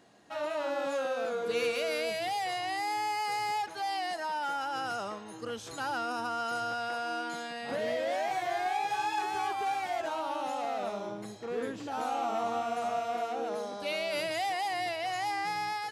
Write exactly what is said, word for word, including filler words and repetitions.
Krishna Jai Ram Krishna